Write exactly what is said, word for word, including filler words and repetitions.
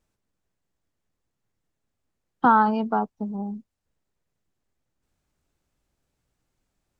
हाँ ये बात तो है।